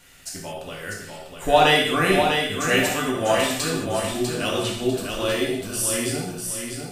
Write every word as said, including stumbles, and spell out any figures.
basketball player. Quad A Green, Quad A Green transferred to Washington, Washington eligible to play this season.